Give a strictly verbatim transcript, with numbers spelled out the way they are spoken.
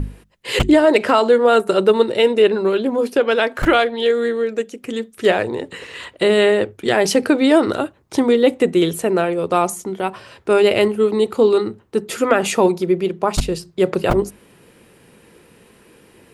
Yani kaldırmazdı. Adamın en derin rolü muhtemelen Cry Me a River'daki klip yani. Ee, yani şaka bir yana Timberlake de değil senaryoda aslında. Böyle Andrew Niccol'un The Truman Show gibi bir baş yapıt.